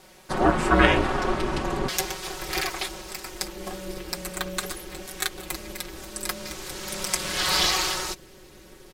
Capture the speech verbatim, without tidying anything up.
Works for me.